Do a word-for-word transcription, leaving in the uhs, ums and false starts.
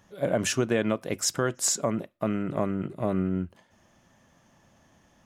I'm sure they're not experts on on on on